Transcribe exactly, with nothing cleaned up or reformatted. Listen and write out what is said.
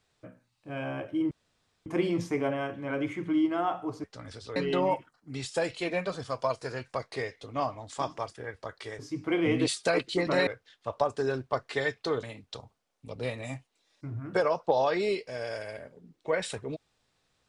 eh, intrinseca nella, nella disciplina o se Nel senso, prevedi, chiedendo- mi stai chiedendo se fa parte del pacchetto. No, non fa parte del pacchetto. si Mi prevede stai chiedendo se fa parte del pacchetto evento, va bene? Mhm. Però poi eh, questa è comunque